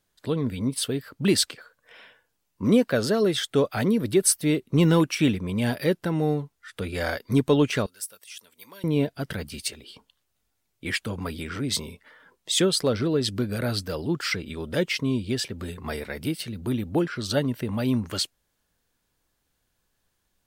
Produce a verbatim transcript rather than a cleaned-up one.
склонен винить своих близких. Мне казалось, что они в детстве не научили меня этому, что я не получал достаточно внимания от родителей. И что в моей жизни все сложилось бы гораздо лучше и удачнее, если бы мои родители были больше заняты моим воспитанием.